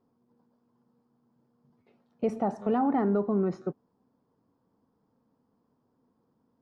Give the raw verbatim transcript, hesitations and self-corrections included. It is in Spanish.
Estás colaborando con nuestro